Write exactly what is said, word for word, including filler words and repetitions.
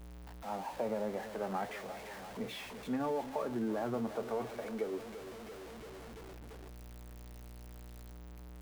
انا محتاج اراجع كده معاك شويه. ماشي، مين هو القائد اللي هزم التتار في عين جالوت؟